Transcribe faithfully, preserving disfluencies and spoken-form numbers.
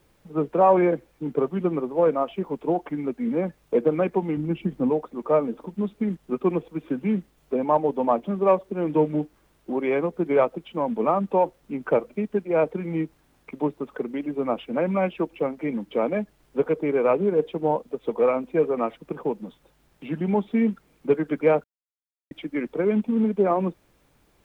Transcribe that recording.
Za zdravje in pravilen razvoj naših otrok in mladine eden najpomembnejših nalog lokalne skupnosti, zato nas veseli, da imamo v domačem zdravstvenem domu urejeno pediatrično ambulanto in kar dve pediatrini, ki boste skrbeli za naše najmlajše občanke in občane, za katere radi rečemo, da so garancija za našo prihodnost. Želimo si, da bi pediatri činili preventivnih dejavnosti